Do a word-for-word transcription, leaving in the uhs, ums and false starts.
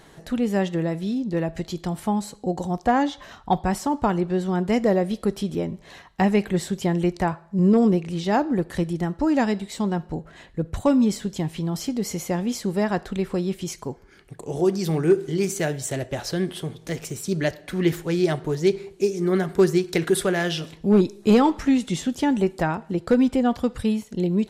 tous les âges de la vie, de la petite enfance au grand âge, en passant par les besoins d'aide à la vie quotidienne. Avec le soutien de l'État non négligeable, le crédit d'impôt et la réduction d'impôt, le premier soutien financier de ces services ouverts à tous les foyers fiscaux. Donc, redisons-le, les services à la personne sont accessibles à tous les foyers imposés et non imposés, quel que soit l'âge. Oui, et en plus du soutien de l'État, les comités d'entreprise, les mutuelles,